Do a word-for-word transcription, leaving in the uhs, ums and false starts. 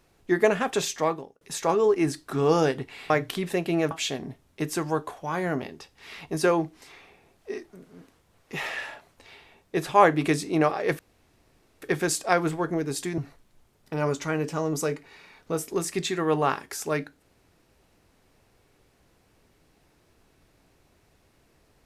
You're going to have to struggle. Struggle is good. I keep thinking of option. It's a requirement. And so it, it's hard because, you know, if if it's, I was working with a student and I was trying to tell him, it's like, let's let's get you to relax. Like,